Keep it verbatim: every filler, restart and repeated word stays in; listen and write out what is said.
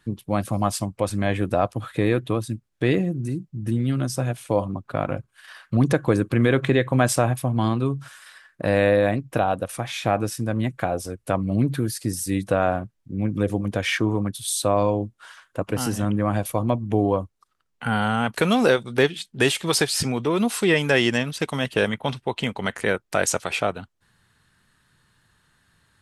uma informação que possa me ajudar, porque eu tô assim, perdidinho nessa reforma, cara. Muita coisa. Primeiro eu queria começar reformando é, a entrada, a fachada assim da minha casa. Tá muito esquisita, muito, levou muita chuva, muito sol. Tá Ah, é. precisando de uma reforma boa. Ah, porque eu não levo. Desde, desde que você se mudou, eu não fui ainda aí, né? Eu não sei como é que é. Me conta um pouquinho como é que é- tá essa fachada.